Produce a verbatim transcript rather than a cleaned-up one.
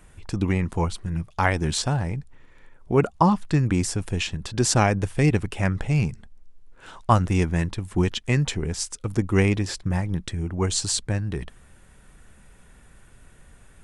to the reinforcement of either side would often be sufficient to decide the fate of a campaign, on the event of which interests of the greatest magnitude were suspended.